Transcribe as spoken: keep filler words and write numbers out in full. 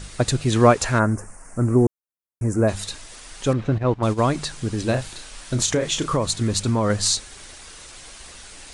I took his right hand and roared his left. Jonathan held my right with his left and stretched across to Mister Morris.